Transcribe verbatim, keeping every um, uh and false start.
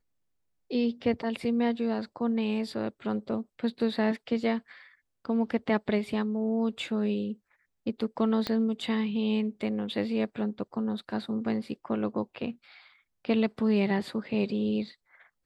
¿Y qué tal si me ayudas con eso? De pronto, pues tú sabes que ella como que te aprecia mucho y, y tú conoces mucha gente. No sé si de pronto conozcas un buen psicólogo que, que le pudiera sugerir.